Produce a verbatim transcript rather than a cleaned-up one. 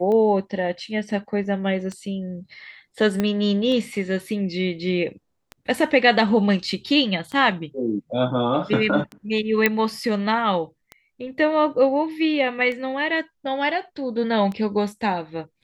outra, tinha essa coisa mais assim, essas meninices assim de, de essa pegada romantiquinha, sabe? Aham. Meio, meio emocional. Então eu, eu ouvia, mas não era, não era tudo não que eu gostava.